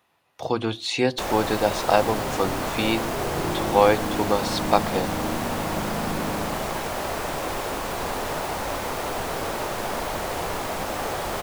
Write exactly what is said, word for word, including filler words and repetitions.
Produziert wurde das Album von Queen und Roy Thomas Baker.